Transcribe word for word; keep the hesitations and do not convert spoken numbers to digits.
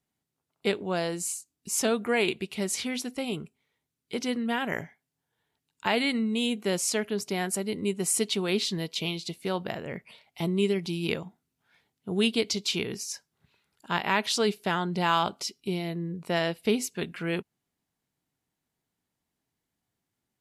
it was so great because here's the thing. It didn't matter. I didn't need the circumstance. I didn't need the situation to change to feel better. And neither do you. We get to choose. I actually found out in the Facebook group